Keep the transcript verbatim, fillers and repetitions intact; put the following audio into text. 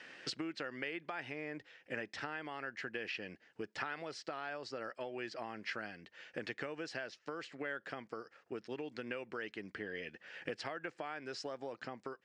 These boots are made by hand in a time-honored tradition with timeless styles that are always on trend. And Tecovas has first wear comfort with little to no break-in period. It's hard to find this level of comfort